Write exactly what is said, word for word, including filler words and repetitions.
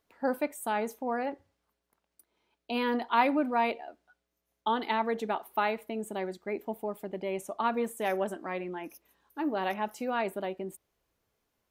perfect size for it. And I would write on average about five things that I was grateful for for the day. So obviously I wasn't writing like, I'm glad I have two eyes that I can see.